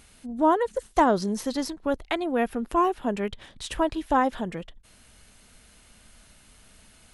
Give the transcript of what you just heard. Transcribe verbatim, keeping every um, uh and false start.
One of the thousands that isn't worth anywhere from five hundred to twenty-five hundred.